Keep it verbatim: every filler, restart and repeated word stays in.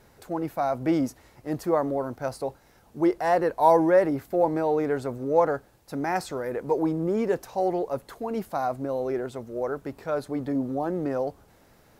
twenty-five bees into our mortar and pestle. We added already four milliliters of water to macerate it, but we need a total of twenty-five milliliters of water because we do one mill